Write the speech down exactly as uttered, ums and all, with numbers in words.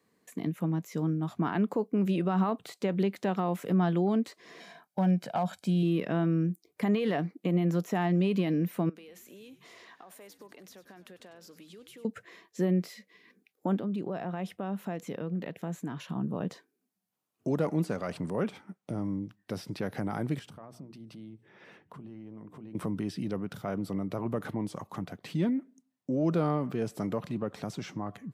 Informationen nochmal angucken, wie überhaupt der Blick darauf immer lohnt und auch die ähm, Kanäle in den sozialen Medien vom B S I auf Facebook, Instagram, Twitter sowie YouTube sind rund um die Uhr erreichbar, falls ihr irgendetwas nachschauen wollt. Oder uns erreichen wollt. Das sind ja keine Einwegstraßen, die die Kolleginnen und Kollegen vom B S I da betreiben, sondern darüber kann man uns auch kontaktieren. Oder wer es dann doch lieber klassisch mag,